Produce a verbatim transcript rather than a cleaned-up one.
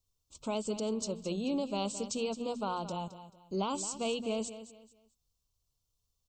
President of the University of Nevada, Las Vegas.